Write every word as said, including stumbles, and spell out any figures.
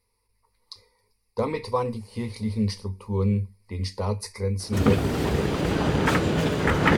Damit waren die kirchlichen Strukturen den Staatsgrenzen der